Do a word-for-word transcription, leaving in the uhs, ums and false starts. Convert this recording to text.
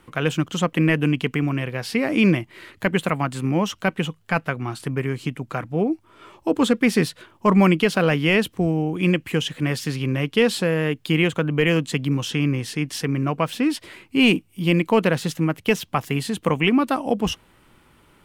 προκαλέσουν εκτός από την έντονη και επίμονη εργασία είναι κάποιος τραυματισμός, κάποιο κάταγμα στην περιοχή του καρπού, όπως επίσης ορμονικές αλλαγές που είναι πιο συχνές στις γυναίκες, κυρίως κατά την περίοδο της εγκυμοσύνης ή της εμεινόπαυσης, ή γενικότερα συστηματικές παθήσεις, προβλήματα όπως